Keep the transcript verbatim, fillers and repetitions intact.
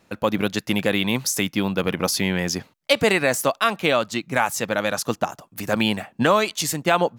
Un po' di progettini carini, stay tuned per i prossimi mesi. E per il resto, anche oggi, grazie per aver ascoltato Vitamine. Noi ci sentiamo